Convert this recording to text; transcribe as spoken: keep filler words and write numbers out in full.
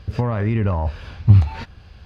before I eat it all.